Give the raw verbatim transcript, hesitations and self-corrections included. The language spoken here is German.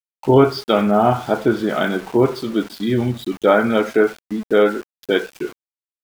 Kurz danach hatte sie eine kurze Beziehung zu Daimler-Chef Dieter Zetsche.